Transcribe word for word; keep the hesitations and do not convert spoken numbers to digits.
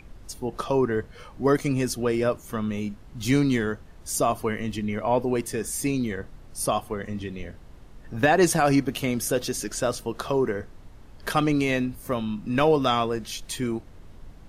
successful coder working his way up from a junior software engineer all the way to a senior software engineer. That is how he became such a successful coder, coming in from no knowledge to